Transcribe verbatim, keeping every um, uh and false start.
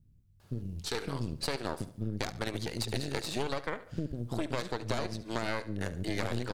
zeven komma vijf. zeven komma vijf. Ja, ben ik met je eens. En het is heel lekker. Goede prijskwaliteit. Maar uh, ja, je kan